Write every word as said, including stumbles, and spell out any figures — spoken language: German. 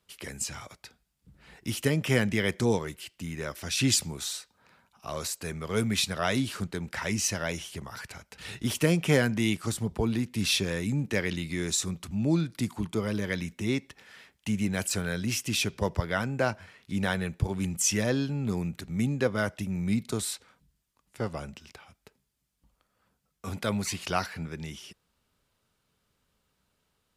Gänsehaut. Ich denke an die Rhetorik, die der Faschismus aus dem Römischen Reich und dem Kaiserreich gemacht hat. Ich denke an die kosmopolitische, interreligiöse und multikulturelle Realität, die die nationalistische Propaganda in einen provinziellen und minderwertigen Mythos verwandelt hat. Und da muss ich lachen, wenn ich